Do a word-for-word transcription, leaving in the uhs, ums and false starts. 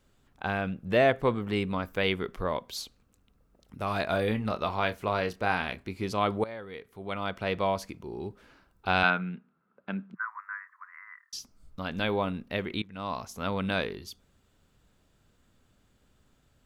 Um, they're probably my favourite props that I own, like the High Flyers bag, because I wear it for when I play basketball, um, and no one knows what it is. Like, no one ever even asked. No one knows.